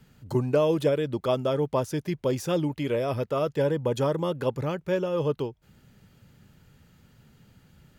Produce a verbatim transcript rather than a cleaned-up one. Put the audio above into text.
ગુંડાઓ જ્યારે દુકાનદારો પાસેથી પૈસા લૂંટી રહ્યા હતા ત્યારે બજારમાં ગભરાટ ફેલાયો હતો.